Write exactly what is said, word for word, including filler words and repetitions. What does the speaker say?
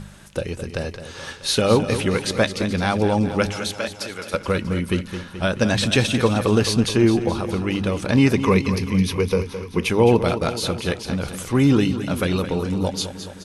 Day of the Dead. So, if you're expecting an hour-long retrospective of that great movie, uh, then I suggest you go and have a listen to or have a read of any of the great interviews with her, which are all about that subject and are freely available in lots